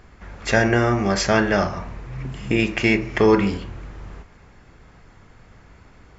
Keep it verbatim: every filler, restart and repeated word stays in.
Chana Masala Yakitori